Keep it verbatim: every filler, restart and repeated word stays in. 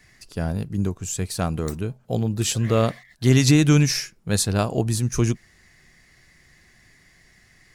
Yani bin dokuz yüz seksen dördü. Onun dışında Geleceğe Dönüş mesela, o bizim çocuk